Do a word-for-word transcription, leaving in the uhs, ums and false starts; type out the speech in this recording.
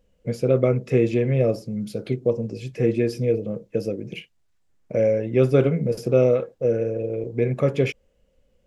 Mesela ben T C'mi yazdım. Mesela Türk vatandaşı T C'sini yazar, yazabilir. Ee, yazarım. Mesela e, benim kaç